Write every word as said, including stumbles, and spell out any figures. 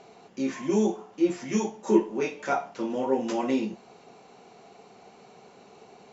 If you if you could wake up tomorrow morning